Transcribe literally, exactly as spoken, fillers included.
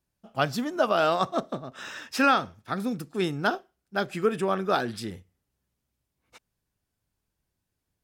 관심 있나 봐요. 신랑 방송 듣고 있나? 나 귀걸이 좋아하는 거 알지?